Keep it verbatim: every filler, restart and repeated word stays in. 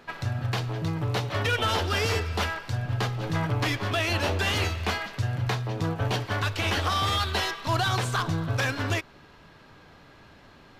You know we, we made a day. I can't hardly go down south and make